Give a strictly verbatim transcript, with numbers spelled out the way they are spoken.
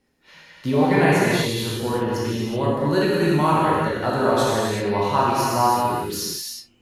The organization is reported as being more politically moderate than other Australian Wahhabi Salafi groups.